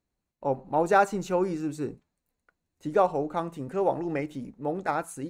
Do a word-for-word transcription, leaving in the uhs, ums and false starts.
哦，毛家庆、邱毅是不是？提告侯康，挺科网络媒体猛打此役